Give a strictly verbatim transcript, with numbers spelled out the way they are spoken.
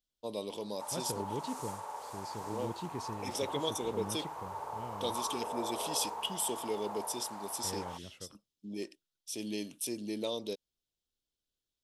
dans le romantisme. Ouais, c'est robotique, quoi. C'est robotique ouais. et c'est... Exactement, c'est robotique. Quoi. Ouais, ouais. Tandis que la philosophie, c'est tout sauf le robotisme. C'est ouais, l'élan de